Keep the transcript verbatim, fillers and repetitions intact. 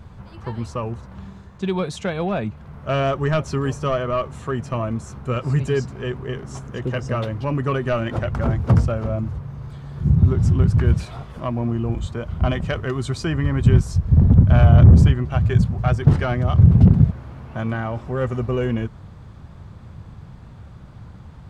Problem solved. Did it work straight away? Uh, we had to restart it about three times, but we did. It it, it kept going. When we got it going, it kept going. So um, it looks it looks good. Um, when we launched it, and it kept it was receiving images, uh, receiving packets as it was going up, and now wherever the balloon is.